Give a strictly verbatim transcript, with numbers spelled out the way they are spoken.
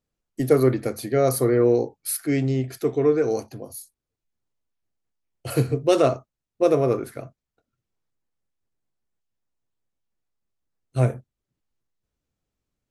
虎杖たちがそれを救いに行くところで終わってます。まだ、まだまだですか？はい。